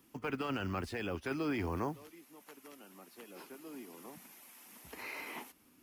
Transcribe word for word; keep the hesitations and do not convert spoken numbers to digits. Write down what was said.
No perdonan, Marcela, usted lo dijo, ¿no? Doris no perdonan, Marcela, usted lo dijo, ¿no?